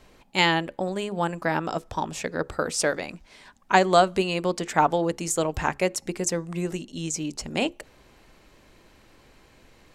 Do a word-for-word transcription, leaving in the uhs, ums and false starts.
and only one gram of palm sugar per serving. I love being able to travel with these little packets because they're really easy to make.